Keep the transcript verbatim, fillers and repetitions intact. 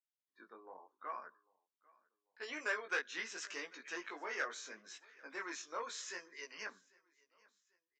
to the law of God. And you know that Jesus came to take away our sins, and there is no sin in him.